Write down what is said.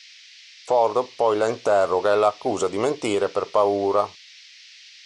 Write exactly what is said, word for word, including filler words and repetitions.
Ford poi la interroga e la accusa di mentire per paura.